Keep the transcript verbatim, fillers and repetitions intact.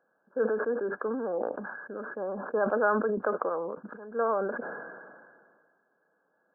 Siento que es como, no sé, se ha pasado un poquito con, por ejemplo, no sé,